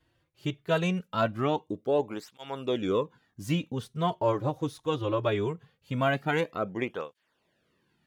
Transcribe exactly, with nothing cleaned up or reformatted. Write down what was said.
শীতকালীন আৰ্দ্ৰ উপ-গ্ৰীষ্মমণ্ডলীয়, যি উষ্ণ অৰ্ধ-শুষ্ক জলবায়ুৰ সীমাৰেখাৰে আবৃত।